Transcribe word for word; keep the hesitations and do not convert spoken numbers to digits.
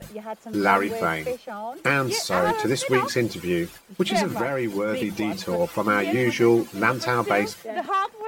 You had some Larry Fane. And yeah, so to this week's interview, which is a very worthy detour from our usual Lantau-based